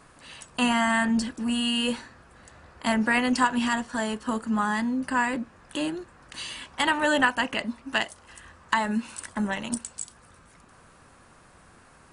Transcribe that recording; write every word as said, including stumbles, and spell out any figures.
and we and Brandon taught me how to play Pokemon card game, and I'm really not that good, but I'm I'm learning.